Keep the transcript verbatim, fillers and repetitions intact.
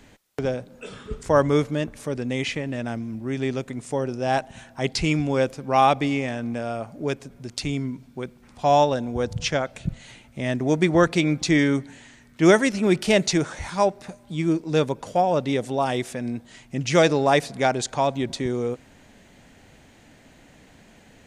The, for our movement, for the nation, and I'm really looking forward to that. I team with Robbie and uh, with the team with Paul and with Chuck, and we'll be working to do everything we can to help you live a quality of life and enjoy the life that God has called you to.